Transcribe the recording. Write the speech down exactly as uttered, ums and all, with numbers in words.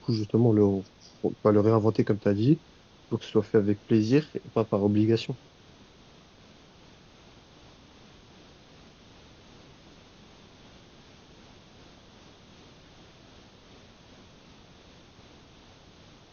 coup, justement, le, pas le réinventer comme tu as dit, pour que ce soit fait avec plaisir et pas par obligation.